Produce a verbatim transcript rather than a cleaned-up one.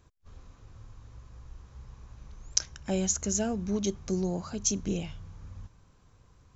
а я сказал будет плохо тебе